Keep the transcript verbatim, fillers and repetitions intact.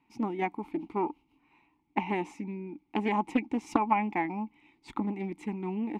sådan noget, jeg kunne finde på at have sin... Altså, jeg har tænkt det så mange gange. Skulle man invitere nogen af